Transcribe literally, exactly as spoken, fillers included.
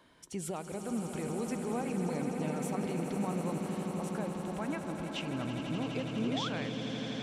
За городом, на природе, говорим мы с Андреем Тумановым по скайпу по понятным причинам, но это не мешает